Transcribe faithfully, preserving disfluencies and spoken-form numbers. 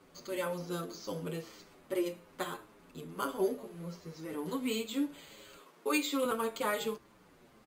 tutorial usando sombras preta e marrom, como vocês verão no vídeo. O estilo da maquiagem